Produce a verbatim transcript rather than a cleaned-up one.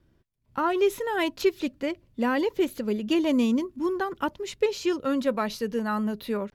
Ailesine ait çiftlikte Lale Festivali geleneğinin bundan altmış beş yıl önce başladığını anlatıyor.